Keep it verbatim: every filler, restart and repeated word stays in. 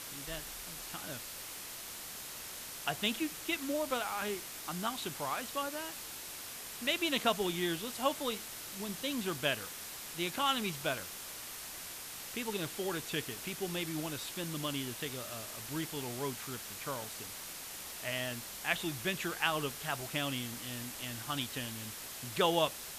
See, that kind of... I think you get more, but I, I'm not surprised by that. Maybe in a couple of years, let's hopefully, when things are better, the economy's better, people can afford a ticket. People maybe want to spend the money to take a, a brief little road trip to Charleston and actually venture out of Cabell County and, and, and Huntington and go up